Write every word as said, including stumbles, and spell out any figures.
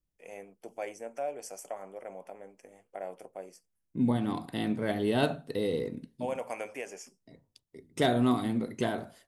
en tu país natal o estás trabajando remotamente para otro país? Bueno, en realidad, eh, O bueno, cuando empieces. claro, no, en re- claro.